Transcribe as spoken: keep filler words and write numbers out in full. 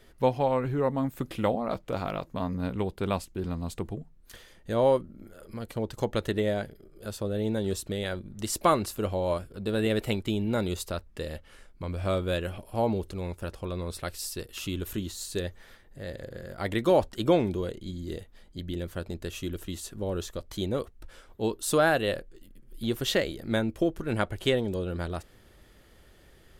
Vad har, hur har man förklarat det här att man låter lastbilarna stå på? Ja, man kan återkoppla till det jag sa där innan just med dispens för att ha, det var det vi tänkte innan just att eh, man behöver ha motorn för att hålla någon slags kyl- och frysaggregat eh, igång då i, i bilen för att inte kyl- och frysvaror ska tina upp. Och så är det i och för sig, men på, på den här parkeringen då, de här last-